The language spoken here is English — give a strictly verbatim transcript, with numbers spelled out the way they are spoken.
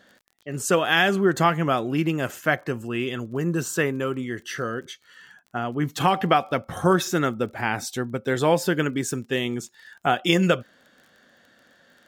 And so as we were talking about leading effectively and when to say no to your church, uh, we've talked about the person of the pastor, but there's also going to be some things uh, in the